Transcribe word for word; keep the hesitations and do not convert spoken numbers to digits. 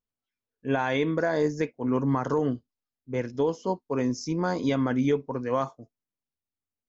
La hembra es de color marrón verdoso por encima y amarillo por debajo.